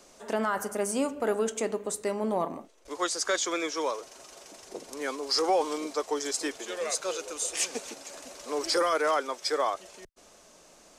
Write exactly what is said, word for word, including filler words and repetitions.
тринадцять разів перевищує допустиму норму. Ви хочете сказати, що ви не вживали? Ні, ну вживав, но не на такій же степені. Вчора. Скажете в суді. Ну вчора, реально вчора.